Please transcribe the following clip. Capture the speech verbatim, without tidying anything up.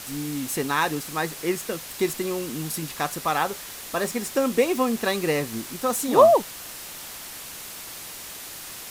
de cenários, mas eles, que eles têm um, um sindicato separado, parece que eles também vão entrar em greve. Então assim, uh! ó...